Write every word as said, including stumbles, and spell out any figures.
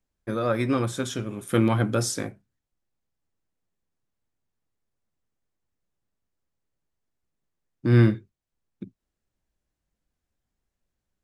كده اكيد ما مثلش غير فيلم واحد بس يعني. امم